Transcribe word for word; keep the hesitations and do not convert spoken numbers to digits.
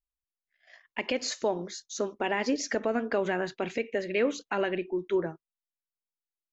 Aquests fongs són paràsits que poden causar desperfectes greus a l'agricultura.